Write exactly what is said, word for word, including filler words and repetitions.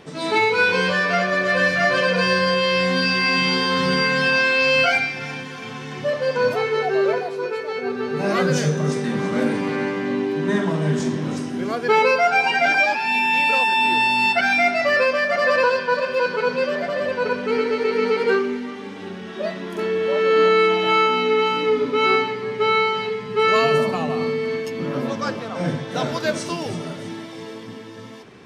Da budem tu!